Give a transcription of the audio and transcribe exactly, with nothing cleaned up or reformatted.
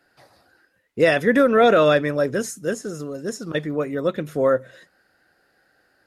Yeah, if you're doing roto, I mean, like this, this is this is might be what you're looking for.